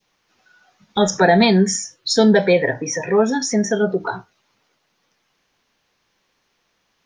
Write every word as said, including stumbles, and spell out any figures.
Els paraments són de pedra pissarrosa sense retocar.